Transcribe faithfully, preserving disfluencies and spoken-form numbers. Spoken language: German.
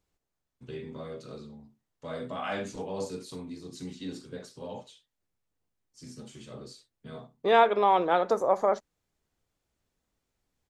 Regenwald, also bei, bei allen Voraussetzungen, die so ziemlich jedes Gewächs braucht, sieht es natürlich alles. Ja. Ja, genau. Und mir hat das auch